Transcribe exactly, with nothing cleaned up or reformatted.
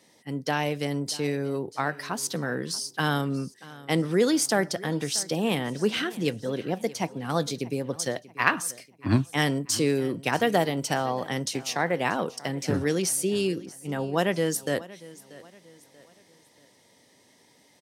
and dive into our customers um, and really start to understand. We have the ability, we have the technology to be able to ask mm-hmm. and to gather that intel and to chart it out and to really see, you know, what it is that